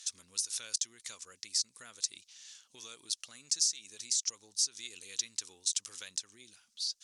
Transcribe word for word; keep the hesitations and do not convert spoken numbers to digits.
Hoffman was the first to recover at decent gravity, although it was plain to see that he struggled severely at intervals to prevent a relapse.